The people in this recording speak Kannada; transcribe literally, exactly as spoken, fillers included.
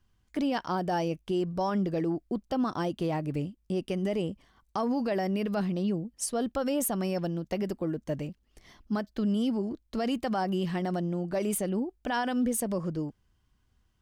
ಸಕ್ರಿಯ ಆದಾಯಕ್ಕೆ ಬಾಂಡ್‌ಗಳು ಉತ್ತಮ ಆಯ್ಕೆಯಾಗಿವೆ ಏಕೆಂದರೆ ಅವುಗಳ ನಿರ್ವಹಣೆಯು ಸ್ವಲ್ಪವೇ ಸಮಯವನ್ನು ತೆಗೆದುಕೊಳ್ಳುತ್ತದೆ ಮತ್ತು ನೀವು ತ್ವರಿತವಾಗಿ ಹಣವನ್ನು ಗಳಿಸಲು ಪ್ರಾರಂಭಿಸಬಹುದು.